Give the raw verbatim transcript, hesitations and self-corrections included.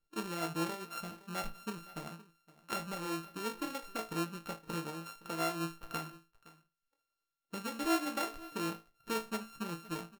или оборвица нарциссия, одного из деятельных сотрудников приволжского листка. Ядро редакции, в тесном смысле,